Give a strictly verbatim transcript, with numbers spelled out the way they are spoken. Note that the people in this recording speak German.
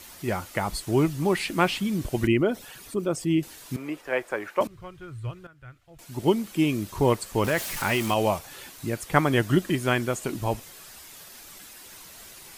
ja, gab es wohl Maschinenprobleme, sodass sie nicht rechtzeitig stoppen konnte, sondern dann auf Grund ging, kurz vor der Kaimauer. Jetzt kann man ja glücklich sein, dass da überhaupt